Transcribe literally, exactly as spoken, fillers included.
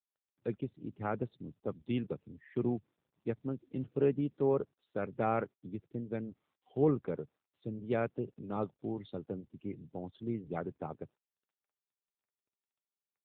أکِس اتحادس منٛز تبدیل گژھُن شروٗع یتھ منٛز انفرٲدی طور سردار یِتھ کٔنۍ زن ہولکر، سندھیا تہٕ ناگپور سلطنتٕکہِ بھونسلے زِیٛادٕ طاقت۔